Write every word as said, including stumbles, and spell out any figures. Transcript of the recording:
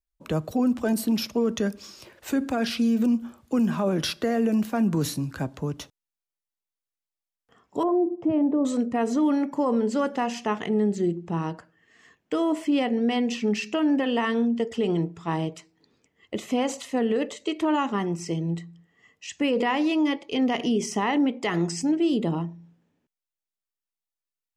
der Kronprinzenstraße, Füpperschiven und Haulstellen von Bussen kaputt. Rund zehntausend Personen kommen Sonntag in den Südpark. Da fieren Menschen stundenlang de Klingen breit. Et Fest für Lüt, die tolerant sind. Später ging et in der Ishalle mit Danksen wieder.